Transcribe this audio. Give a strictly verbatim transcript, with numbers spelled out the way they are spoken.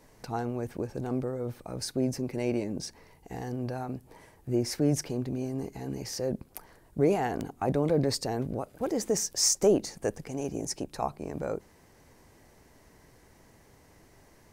time with, with a number of, of Swedes and Canadians, and um, the Swedes came to me and, and they said, Rianne, I don't understand, what, what is this state that the Canadians keep talking about?